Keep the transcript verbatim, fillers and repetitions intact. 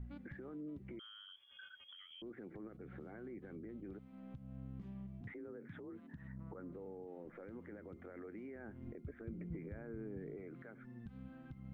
que produce en forma personal y también yo creo que del Sur, cuando sabemos que la Contraloría empezó a investigar el caso.